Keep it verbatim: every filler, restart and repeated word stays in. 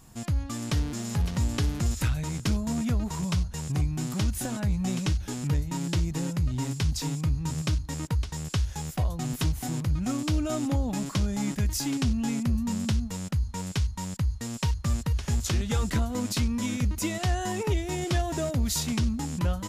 太多诱惑凝固在你美丽的眼睛，仿佛俘虏了魔鬼的精灵。只要靠近一点，一秒都行，那